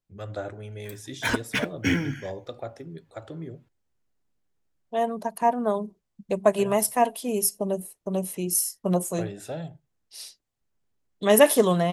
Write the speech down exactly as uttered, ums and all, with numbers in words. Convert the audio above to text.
Mandaram um e-mail esses dias falando, de volta quatro mil. quatro mil. É, não tá caro, não. Eu paguei É, mais caro que isso quando eu, quando eu fiz, quando eu fui. pois é. Mas é aquilo, né?